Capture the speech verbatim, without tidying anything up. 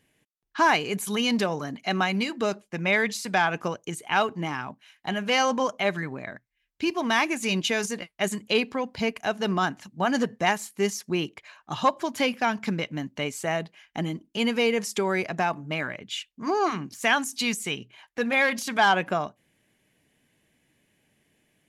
Hi, it's Lian Dolan, and my new book, The Marriage Sabbatical, is out now and available everywhere. People magazine chose it as an April pick of the month, one of the best this week. A hopeful take on commitment, they said, and an innovative story about marriage. Mmm, sounds juicy. The Marriage Sabbatical.